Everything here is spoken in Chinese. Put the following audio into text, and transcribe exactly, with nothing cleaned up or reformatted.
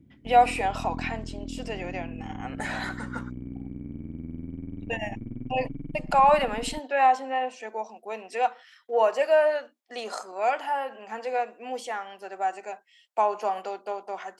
要选好看精致的有点难。对，再再高一点嘛，现对啊，现在水果很贵，你这个我这个礼盒它，你看这个木箱子对吧？这个包装都都都还